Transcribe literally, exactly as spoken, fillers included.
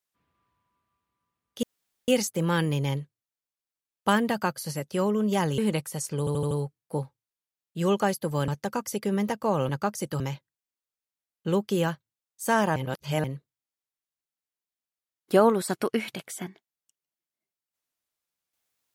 Kirsti Manninen. Panda kaksoset joulun jäljellä yhdeksäs luukku. Julkaistu vuonna kaksikymmentäkolme kaksituhatta. Lukija Saara Helen. Joulusatu yhdeksän.